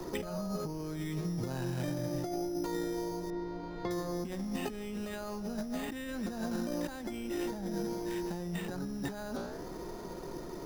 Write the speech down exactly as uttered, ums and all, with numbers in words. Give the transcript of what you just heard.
飘过云外，烟水撩乱湿了他衣衫，爱上他。